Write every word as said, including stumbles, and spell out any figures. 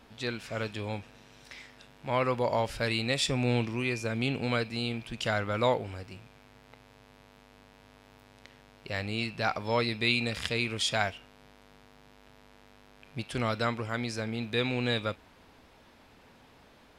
جل فرجهم. ما رو با آفرینشمون روی زمین اومدیم، تو کربلا اومدیم. یعنی دعوای بین خیر و شر. میتونه آدم رو همین زمین بمونه و